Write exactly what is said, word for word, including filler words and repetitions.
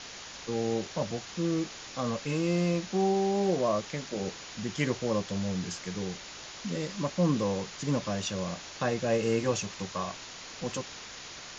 と、まあ、僕、あの、英語は結構できる方だと思うんですけど、で、まあ、今度、次の会社は海外営業職とかをちょっ